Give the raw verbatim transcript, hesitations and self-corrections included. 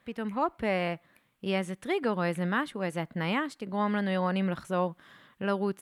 פתאום הופ, יהיה איזה טריגר או איזה משהו, איזה התניה, שתגרום לנו אירונים לחזור לרוץ